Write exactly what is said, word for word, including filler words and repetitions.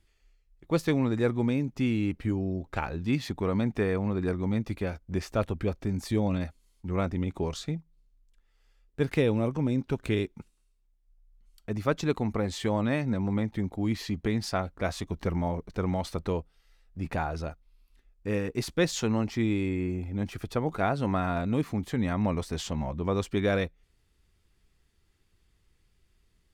Questo è uno degli argomenti più caldi, sicuramente è uno degli argomenti che ha destato più attenzione durante i miei corsi, perché è un argomento che è di facile comprensione nel momento in cui si pensa al classico termo, termostato di casa eh, e spesso non ci, non ci facciamo caso, ma noi funzioniamo allo stesso modo. Vado a spiegare